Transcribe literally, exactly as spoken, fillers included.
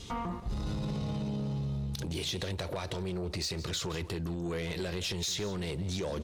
dieci e trentaquattro minuti, sempre su Rete due, la recensione di oggi